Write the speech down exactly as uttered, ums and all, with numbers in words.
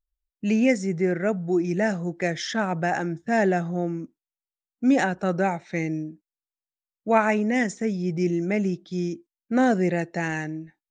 ليزد الرب إلهك الشعب أمثالهم مئة ضعف، وعينا سيد الملك ناظرتان.